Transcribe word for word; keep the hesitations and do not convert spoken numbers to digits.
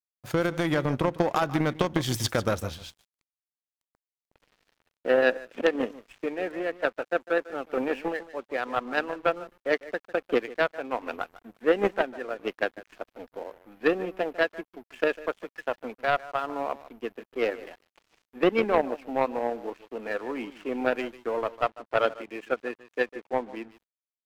Φέρετε για τον τρόπο αντιμετώπισης της κατάστασης. Ε, στην Εύβοια καταρχάς πρέπει να τονίσουμε ότι αναμένονταν έκτακτα καιρικά φαινόμενα. Δεν ήταν δηλαδή κάτι ξαφνικό. Δεν ήταν κάτι που ξέσπασε ξαφνικά πάνω από την κεντρική Εύβοια. Δεν είναι όμως μόνο ο όγκος του νερού, οι χήμαροι και όλα αυτά που παρατηρήσατε σε τυχόν βίντεο